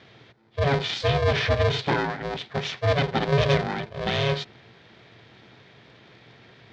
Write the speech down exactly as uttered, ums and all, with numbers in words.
He had seen the shooting star and was persuaded that it was a right last